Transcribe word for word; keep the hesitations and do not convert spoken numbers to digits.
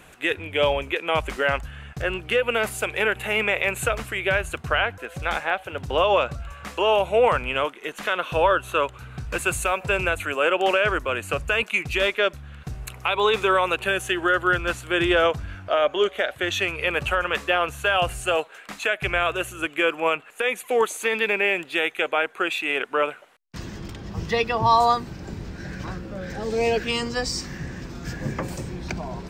getting going, getting off the ground, and giving us some entertainment and something for you guys to practice, not having to blow a blow a horn. You know, it's kind of hard, so this is something that's relatable to everybody. So thank you, Jacob. I believe they're on the Tennessee River in this video, uh, blue cat fishing in a tournament down south, so check him out. This is a good one. Thanks for sending it in, Jacob. I appreciate it, brother. I'm Jacob Hollum. I'm from El Dorado, Kansas.